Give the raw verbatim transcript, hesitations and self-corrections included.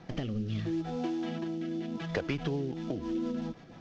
Catalunya. Capítol u.